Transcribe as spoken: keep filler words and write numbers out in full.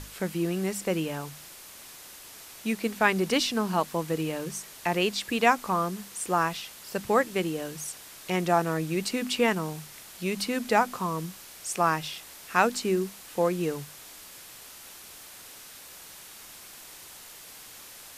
for viewing this video. You can find additional helpful videos at h p dot com slash support videos and on our YouTube channel, youtube dot com slash how to for you.